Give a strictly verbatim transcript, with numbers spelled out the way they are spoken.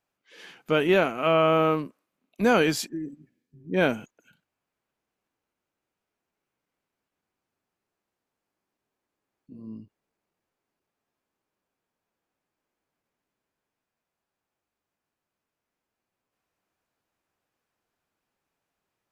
But yeah, um, no, it's yeah, mm,